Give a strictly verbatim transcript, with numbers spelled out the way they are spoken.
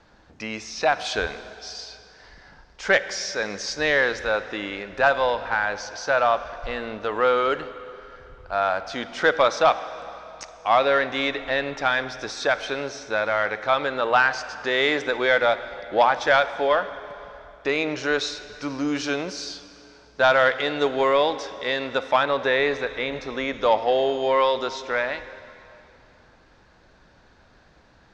Deceptions. Tricks and snares that the devil has set up in the road uh, to trip us up. Are there indeed end times deceptions that are to come in the last days that we are to watch out for? Dangerous delusions that are in the world in the final days that aim to lead the whole world astray?